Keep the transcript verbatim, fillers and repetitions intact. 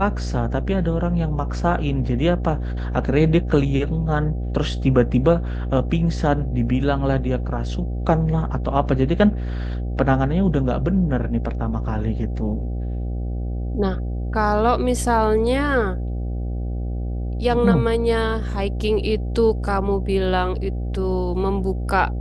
paksa, tapi ada orang yang maksain. Jadi apa? Akhirnya dia keliengan, terus tiba-tiba uh, pingsan, dibilanglah dia kerasukan lah atau apa. Jadi kan penanganannya udah nggak bener nih pertama kali gitu. Nah, kalau misalnya yang hmm. namanya hiking itu kamu bilang itu membuka